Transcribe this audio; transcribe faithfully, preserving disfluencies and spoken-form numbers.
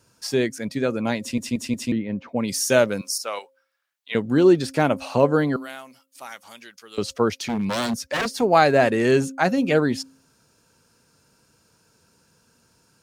six in two thousand nineteen, in twenty-seven. So, you know, really just kind of hovering around five hundred for those first two months. As to why that is, I think every